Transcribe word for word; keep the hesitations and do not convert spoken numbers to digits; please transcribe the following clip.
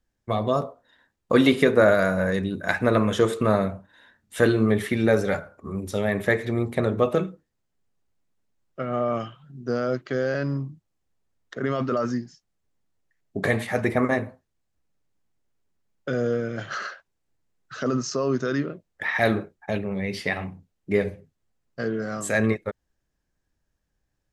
مع بعض. قول لي كده، ال- احنا لما شفنا فيلم الفيل الأزرق من زمان، فاكر مين كان البطل؟ آه ده كان كريم عبد العزيز. وكان في حد كمان. آه خالد الصاوي تقريبا. حلو حلو، ماشي يا عم، جامد. حلو يا عم. اسألني طيب.